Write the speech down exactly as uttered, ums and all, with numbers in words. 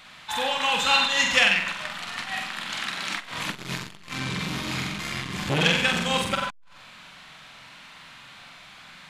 Storm of Sandviken. Lukas Forsberg.